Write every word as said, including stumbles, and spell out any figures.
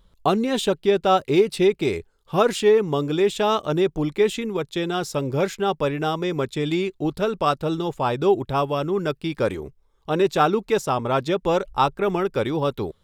અન્ય શક્યતા એ છે કે હર્ષે મંગલેશા અને પુલકેશિન વચ્ચેના સંઘર્ષના પરિણામે મચેલી ઉથલપાથલનો ફાયદો ઉઠાવવાનું નક્કી કર્યું અને ચાલુક્ય સામ્રાજ્ય પર આક્રમણ કર્યું હતું.